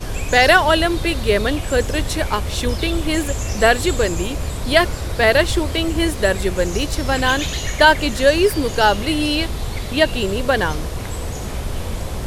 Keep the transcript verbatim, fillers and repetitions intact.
پیرا Olympic گیمَن خٲطرٕ چھِ اکھ شوٹنگ ہٕنٛز درجہٕ بندی یتھ پیرا شوٹنگ ہٕنٛز درجہٕ بندی چھِ وَنان تاکہِ جٲیِز مُقابلہٕ یِیہِ یقینی بناونہٕ۔